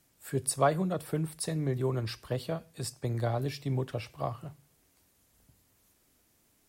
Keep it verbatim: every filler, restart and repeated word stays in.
Für zweihundertfünfzehn Millionen Sprecher ist Bengalisch die Muttersprache.